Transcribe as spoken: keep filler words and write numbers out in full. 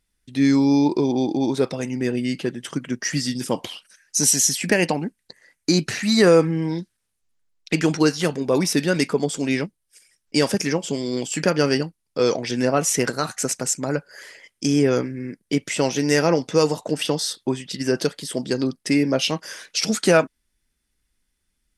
vidéo, aux, aux appareils numériques, à des trucs de cuisine, enfin, pff, ça, c'est c'est super étendu. Et puis, euh, et puis on pourrait se dire, bon bah oui, c'est bien, mais comment sont les gens? Et en fait, les gens sont super bienveillants. Euh, en général, c'est rare que ça se passe mal. Et, euh, et puis en général, on peut avoir confiance aux utilisateurs qui sont bien notés, machin. Je trouve qu'il y a